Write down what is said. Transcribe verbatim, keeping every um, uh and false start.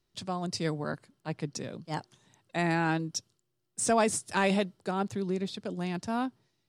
volunteer work I could do. Yep. And so I, I had gone through Leadership Atlanta,